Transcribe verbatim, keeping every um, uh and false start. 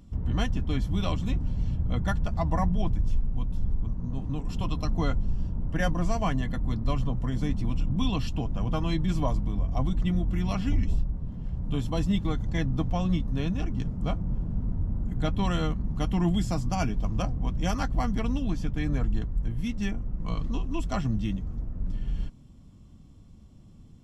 Понимаете? То есть вы должны как-то обработать. Вот, ну, ну, что-то такое, преобразование какое-то должно произойти. Вот было что-то, вот оно и без вас было, а вы к нему приложились. То есть возникла какая-то дополнительная энергия, да, которая, которую вы создали там, да, вот, и она к вам вернулась, эта энергия, в виде, ну, ну скажем, денег.